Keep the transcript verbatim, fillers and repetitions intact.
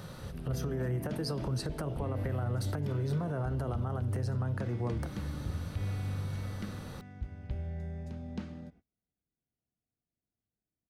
La solidaritat és el concepte al qual apel·la l'espanyolisme davant de la mal entesa manca d'igualtat.